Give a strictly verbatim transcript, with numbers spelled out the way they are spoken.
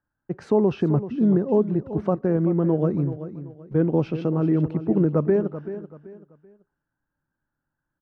סולו שמתאים מאוד לתקופת הימים הנוראים. בין ראש השנה ליום כיפור נדבר